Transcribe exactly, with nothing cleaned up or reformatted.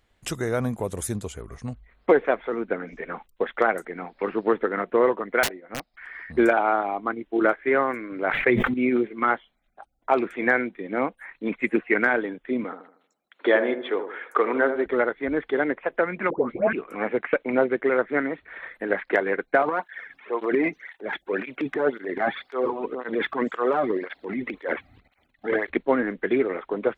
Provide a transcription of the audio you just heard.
Mucho que ganen cuatrocientos euros, ¿no? Pues absolutamente no. Pues claro que no. Por supuesto que no. Todo lo contrario, ¿no? La manipulación, la fake news más alucinante, ¿no? Institucional encima, que han hecho con unas declaraciones que eran exactamente lo contrario, unas, exa- unas declaraciones en las que alertaba sobre las políticas de gasto descontrolado y las políticas eh, que ponen en peligro las cuentas